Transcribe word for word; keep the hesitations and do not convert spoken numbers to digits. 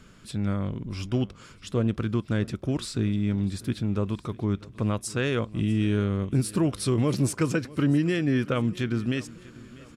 ждут, что они придут на эти курсы, и им действительно дадут какую-то панацею и инструкцию, можно сказать, к применению там через месяц.